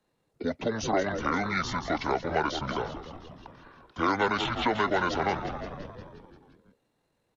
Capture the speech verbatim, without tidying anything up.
고통스러운 대응이 있어서 제가 그 말했습니다. 대응하는 시점에 관해서는